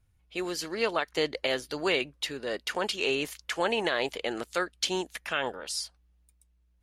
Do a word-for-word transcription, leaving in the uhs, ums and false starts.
He was re-elected as the Whig to the twenty-eighth, twenty-ninth, and the thirteenth Congress.